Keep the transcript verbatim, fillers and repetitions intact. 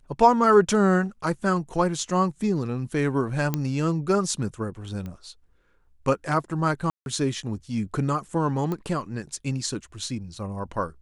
Upon my return, I found quite a strong feeling in favor of having the young gunsmith represent us, but after my conversation with you, could not for a moment countenance any such proceedings on our part.